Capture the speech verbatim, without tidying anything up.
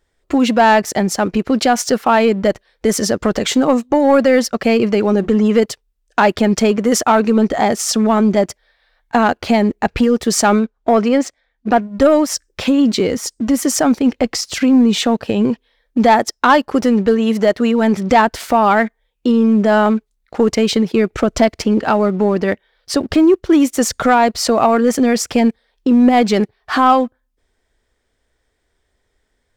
pushbacks, and some people justify it that this is a protection of borders. Okay, if they want to believe it, I can take this argument as one that uh, can appeal to some audience. But those cages, this is something extremely shocking, that I couldn't believe that we went that far in the quotation here, protecting our border. So can you please describe, so our listeners can imagine how